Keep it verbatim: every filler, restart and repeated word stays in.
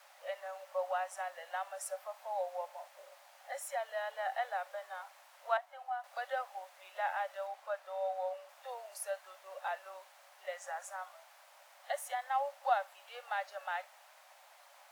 ene ŋugbe woaza le lãmesẽfefewɔwɔ me o. Esia le ale elabena woate ŋu akpe ɖe hoʋĩla aɖewo ƒe dɔwɔwɔ ŋu to ŋusẽdodo alo le zazã me. Esia na wokpɔa viɖe madzemadze